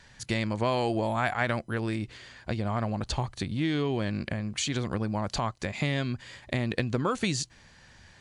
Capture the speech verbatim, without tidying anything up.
game of, oh, well, I, I don't really, uh, you know, I don't want to talk to you, and, and she doesn't really want to talk to him. And, and the Murphys